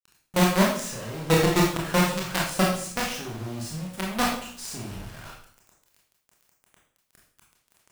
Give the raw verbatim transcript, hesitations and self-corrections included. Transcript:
One might say that it is because you have some special reason for not seeing her.